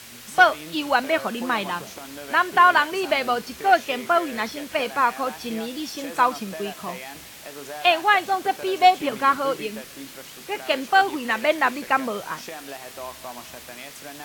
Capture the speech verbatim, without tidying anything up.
报伊原要互你卖人。南投人你卖无一个健保费，若省八百块，一年你省九千几块。哎，我迄种这比买票较好用，这健保费若免纳，你敢无爱？